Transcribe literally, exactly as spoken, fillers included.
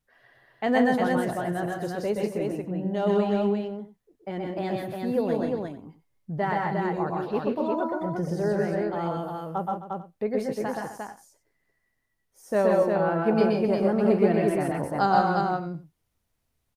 And then, and then there's mindset, and that's just basically, basically knowing and, and, and, and feeling that, that you are capable of and deserving of, of, of, of bigger success. success. So, so uh, give me, give me, let me give you an example. Um,